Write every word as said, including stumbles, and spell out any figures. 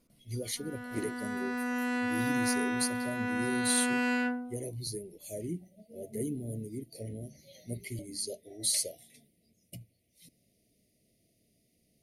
ntibashobora kubireka ngo biyirize ubusa kandi Yesu yaravuze ngo hari abadayimoni birukanwa no kwiyiriza ubusa.